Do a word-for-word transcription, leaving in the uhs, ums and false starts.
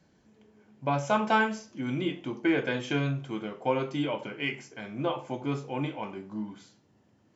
but sometimes you need to pay attention to the quality of the eggs and not focus only on the goose